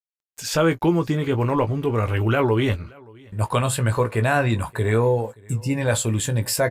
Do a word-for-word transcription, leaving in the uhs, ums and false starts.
sabe cómo tiene que ponerlo a punto para regularlo bien. Nos conoce mejor que nadie, nos creó y tiene la solución exacta